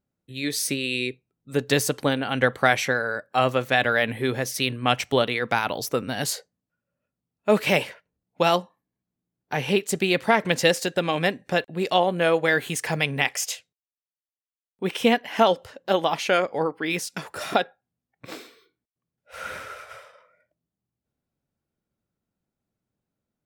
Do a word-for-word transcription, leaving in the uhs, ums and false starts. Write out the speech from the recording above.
you see the discipline under pressure of a veteran who has seen much bloodier battles than this. Okay, well, I hate to be a pragmatist at the moment, but we all know where he's coming next. We can't help Elisha or Rhys. Oh, God.